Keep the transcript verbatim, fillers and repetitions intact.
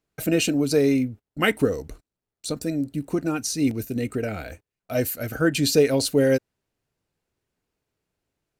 definition was a microbe, something you could not see with the naked eye. I've, I've heard you say elsewhere